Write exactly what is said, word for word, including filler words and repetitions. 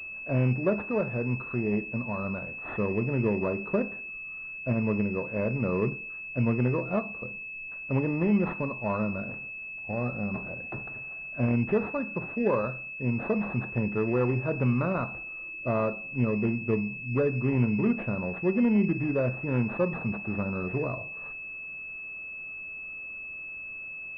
And let's go ahead and create an R M A. So we're going to go right click, and we're going to go add node, and we're going to go output. And we're going to name this one R M A. R M A. And just like before in Substance Painter, where we had to map uh, you know, the, the red, green, and blue channels, we're going to need to do that here in Substance Designer as well.